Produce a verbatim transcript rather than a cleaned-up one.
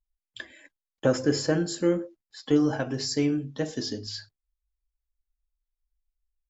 Does the sensor still have the same deficits?